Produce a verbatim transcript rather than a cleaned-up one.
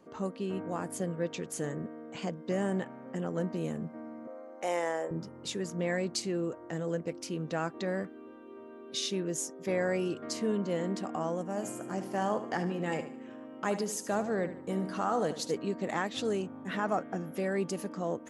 Pokey Watson Richardson had been an Olympian, and she was married to an Olympic team doctor. She was very tuned in to all of us, I felt. I mean, I I discovered in college that you could actually have a, a very difficult